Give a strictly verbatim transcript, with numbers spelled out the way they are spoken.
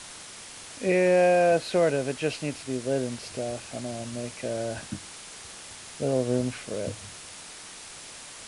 Yeah, sort of. It just needs to be lit and stuff, and I'll make a little room for it.